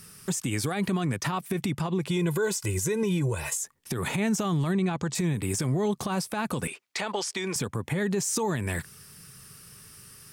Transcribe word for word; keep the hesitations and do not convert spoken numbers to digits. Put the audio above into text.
University is ranked among the top fifty public universities in the U S Through hands-on learning opportunities and world-class faculty, Temple students are prepared to soar in their